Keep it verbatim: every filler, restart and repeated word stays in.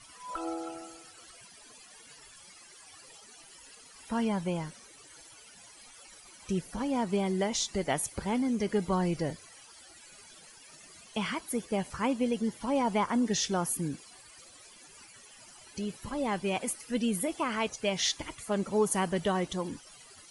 Feuerwehr. Die Feuerwehr löschte das brennende Gebäude. Er hat sich der Freiwilligen Feuerwehr angeschlossen. Die Feuerwehr ist für die Sicherheit der Stadt von großer Bedeutung.